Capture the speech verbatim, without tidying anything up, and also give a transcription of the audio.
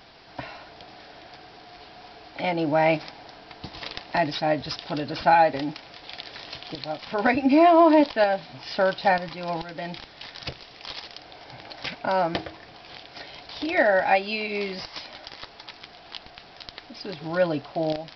anyway, I decided to just put it aside and give up for right now. I have to search how to do a ribbon. Um, here I used, this was really cool.